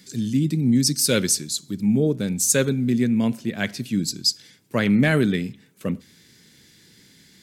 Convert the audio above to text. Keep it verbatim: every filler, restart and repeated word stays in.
leading music services with more than seven million monthly active users, primarily from